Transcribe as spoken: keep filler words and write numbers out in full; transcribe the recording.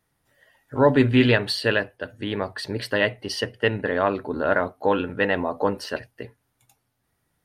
Robin Williams seletab viimaks, miks ta jättis septembri algul ära kolm Venemaa kontserti.